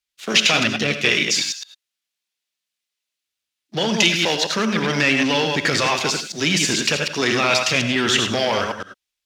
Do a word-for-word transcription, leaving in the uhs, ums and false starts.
first time in decades. Loan defaults currently remain low because office leases typically last ten years or more.